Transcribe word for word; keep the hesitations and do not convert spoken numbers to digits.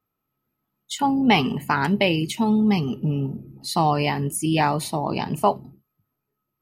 聰明反被聰明誤，傻人自有傻人福